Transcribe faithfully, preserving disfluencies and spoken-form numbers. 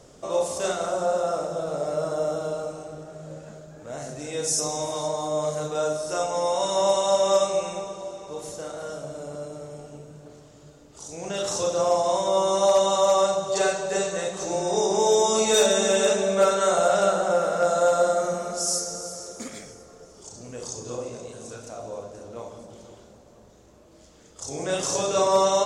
گفتم مهدی صاحب الزمان، گفتم خون خدا جد نکوی من است. خون خدا یعنی حضرت عبدالله، خون خدا